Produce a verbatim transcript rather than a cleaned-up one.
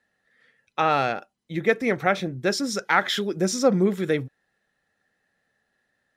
uh, you get the impression this is actually this is a movie they